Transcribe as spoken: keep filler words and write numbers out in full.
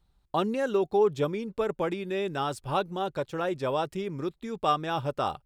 અન્ય લોકો જમીન પર પડીને નાસભાગમાં કચડાઈ જવાથી મૃત્યુ પામ્યા હતા.